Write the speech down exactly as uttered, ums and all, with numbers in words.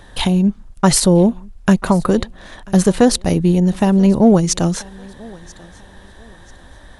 came, I saw, I conquered, as the first baby in the family always does.